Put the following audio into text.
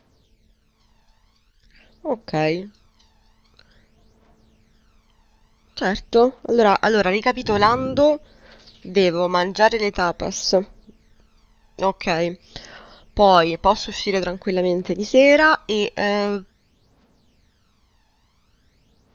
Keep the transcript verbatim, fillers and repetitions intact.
Ok, certo. Allora, allora, ricapitolando, devo mangiare le tapas. Ok. Poi posso uscire tranquillamente di sera e... eh,